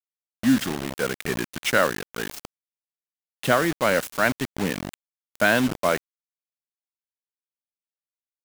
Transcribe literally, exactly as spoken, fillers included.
usually dedicated to chariot races. Carried by a frantic wind, fanned by